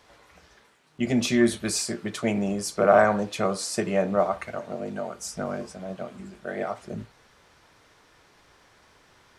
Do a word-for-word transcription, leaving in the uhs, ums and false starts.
You can choose between these, but I only chose Cydia and Rock. I don't really know what snow is, and I don't use it very often.